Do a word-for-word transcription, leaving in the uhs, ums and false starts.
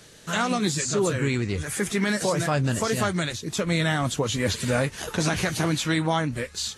How long is it? So agree with you. Fifty minutes. Forty-five minutes. Forty-five yeah. minutes. It took me an hour to watch it yesterday because I kept having to rewind bits.